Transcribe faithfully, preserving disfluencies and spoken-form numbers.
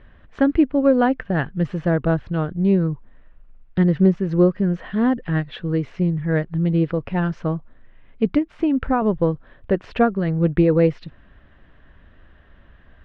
Some people were like that, Missus Arbuthnot knew, and if Missus Wilkins had actually seen her at the medieval castle, it did seem probable that struggling would be a waste of